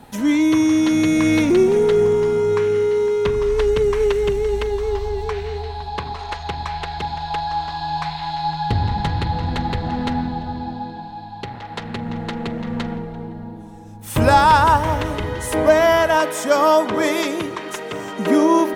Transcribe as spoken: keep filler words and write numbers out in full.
Fly, spread out your wings. You've